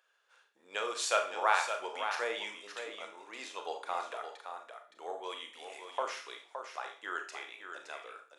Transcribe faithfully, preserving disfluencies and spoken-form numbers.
No sudden no wrath sudden will betray will you betray into you unreasonable conduct, conduct, nor will you be harshly, harshly by irritating, irritating another.